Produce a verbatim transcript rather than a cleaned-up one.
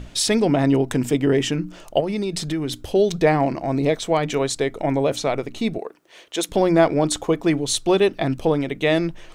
Single manual configuration, all you need to do is pull down on the X Y joystick on the left side of the keyboard. Just pulling that once quickly will split it, and pulling it again